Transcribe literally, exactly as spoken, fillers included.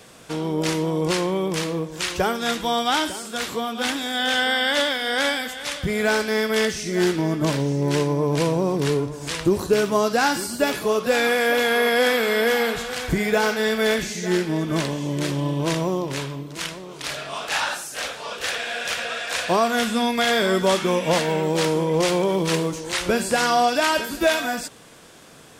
کردم با وزد خودش پیرن مشیمونو دوخته با دست خودش پیرن مشیمونو آرزومه با دعاش به سعادت برس